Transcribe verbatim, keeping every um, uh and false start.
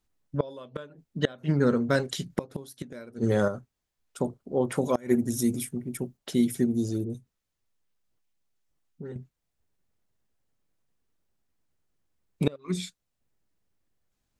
Vallahi ben ya bilmiyorum, ben Kick Buttowski derdim ya. Çok o çok ayrı bir diziydi çünkü çok keyifli bir diziydi. Hı. Ne olmuş?